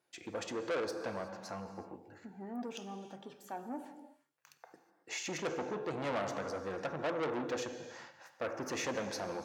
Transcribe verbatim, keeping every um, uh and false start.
I właściwie to jest temat psalmów pokutnych. Mhm, dużo mamy takich psalmów. Ściśle pokutnych nie ma aż tak za wiele. Tak naprawdę wylicza się w praktyce siedem psalmów.